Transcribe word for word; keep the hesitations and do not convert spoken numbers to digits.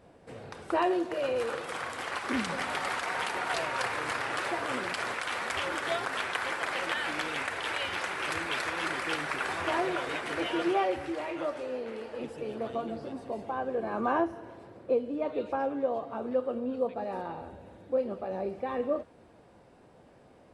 Saben que... Les quería decir algo que este, lo conocemos con Pablo nada más. El día que Pablo habló conmigo para, bueno, para el cargo,